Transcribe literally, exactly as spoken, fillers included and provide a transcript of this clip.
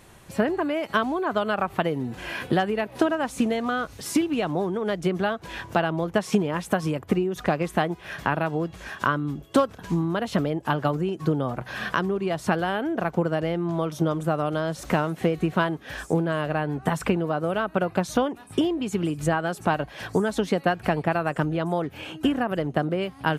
Serem també amb una dona referent, la directora de cinema Sílvia Munt, un exemple per a moltes cineastes i actrius que aquest any ha rebut amb tot mereixement el Gaudí d'Honor. Amb Núria Salan recordarem molts noms de dones que han fet i fan una gran tasca innovadora, però que són invisibilitzades per una societat que encara ha de canviar molt. I rebrem també el